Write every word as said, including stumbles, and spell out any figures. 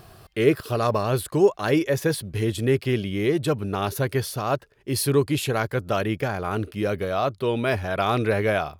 ایک خلاباز کو I S S بھیجنے کے لیے جب ناسا کے ساتھ اسرو کی شراکت داری کا اعلان کیا گیا تو میں حیران رہ گیا۔